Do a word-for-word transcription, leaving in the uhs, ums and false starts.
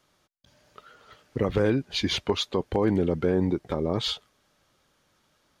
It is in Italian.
Ravel si spostò poi nella band Talas.